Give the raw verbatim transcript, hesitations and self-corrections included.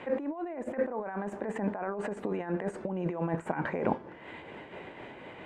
El objetivo de este programa es presentar a los estudiantes un idioma extranjero.